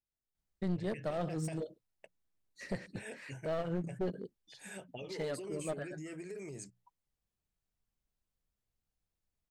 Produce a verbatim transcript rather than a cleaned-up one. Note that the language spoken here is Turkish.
Önce daha hızlı daha hızlı Abi şey o zaman yapıyorlar şöyle herhalde. diyebilir miyiz?